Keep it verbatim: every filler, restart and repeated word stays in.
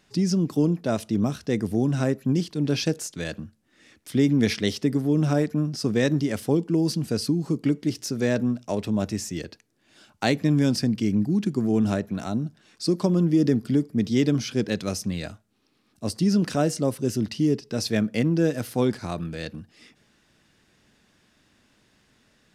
Aus diesem Grund darf die Macht der Gewohnheiten nicht unterschätzt werden. Pflegen wir schlechte Gewohnheiten, so werden die erfolglosen Versuche, glücklich zu werden, automatisiert. Eignen wir uns hingegen gute Gewohnheiten an, so kommen wir dem Glück mit jedem Schritt etwas näher. Aus diesem Kreislauf resultiert, dass wir am Ende Erfolg haben werden.